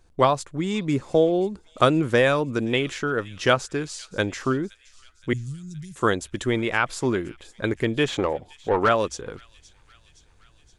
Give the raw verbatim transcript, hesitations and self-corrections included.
Whilst we behold unveiled the nature of justice and truth, we learn the difference between the absolute and the conditional or relative.